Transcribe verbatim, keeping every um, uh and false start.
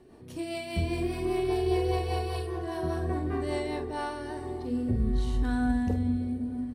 King, on their bodies shine.